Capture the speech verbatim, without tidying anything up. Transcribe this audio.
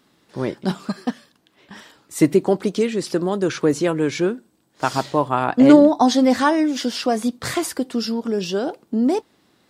Oui. C'était compliqué justement de choisir le jeu par rapport à elle? Non, en général, je choisis presque toujours le jeu, mais